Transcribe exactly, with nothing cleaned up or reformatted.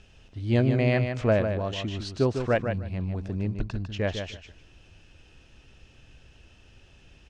The young man fled while she was still threatening him with an impotent gesture.